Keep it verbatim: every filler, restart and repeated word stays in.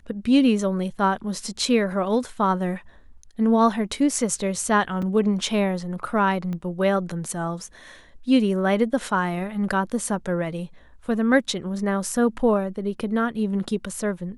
But Beauty's only thought was to cheer her old father, and while her two sisters sat on wooden chairs and cried and bewailed themselves, Beauty lighted the fire and got the supper ready, for the merchant was now so poor that he could not even keep a servant.